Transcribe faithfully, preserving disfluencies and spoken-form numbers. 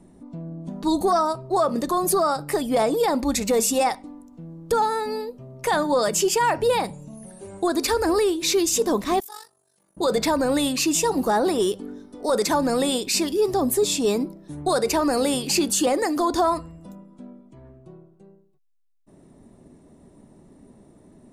不过我们的工作可远远不止这些。端，看我七十二变！我的超能力是系统开发，我的超能力是项目管理，我的超能力是运动咨询，我的超能力是全能沟通。